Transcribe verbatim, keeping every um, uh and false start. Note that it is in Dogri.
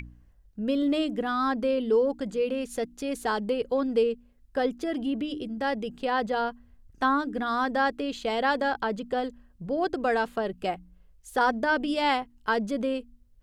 मिलने ग्रांऽ दे लोक जेह्ड़े सच्चे साद्दे होंदे कल्चर गी बी इं'दा दिक्खेआ जा तां ग्रांऽ दा ते शैह्‌रा दा अजकल बोह्त बड़ा फर्क ऐ साद्दा बी ऐ अज्ज दे